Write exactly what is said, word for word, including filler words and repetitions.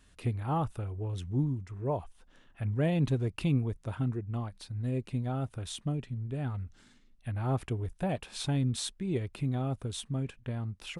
King Arthur was wooed wroth, and ran to the king with the hundred knights, and there King Arthur smote him down. And after with that same spear King Arthur smote down th